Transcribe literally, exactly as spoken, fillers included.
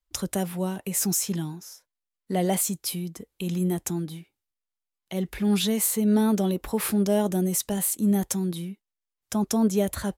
entre ta voix et son silence, la lassitude et l'inattendu. Elle plongeait ses mains dans les profondeurs d'un espace inattendu, tentant d'y attraper